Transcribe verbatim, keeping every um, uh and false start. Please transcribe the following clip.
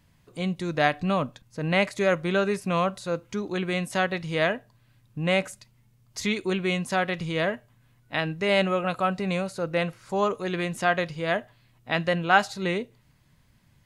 into that node. So next you are below this node, so two will be inserted here, next three will be inserted here, and then we're going to continue, so then four will be inserted here, and then lastly